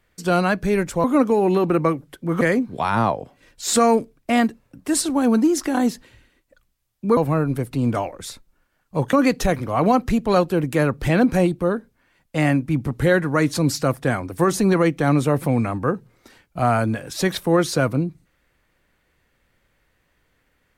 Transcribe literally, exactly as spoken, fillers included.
Done. I paid her twelve. We're going to go a little bit about. Okay. Wow. So, and this is why when these guys, twelve hundred and fifteen dollars. Okay, I'll get technical. I want people out there to get a pen and paper and be prepared to write some stuff down. The first thing they write down is our phone number, uh, six four seven.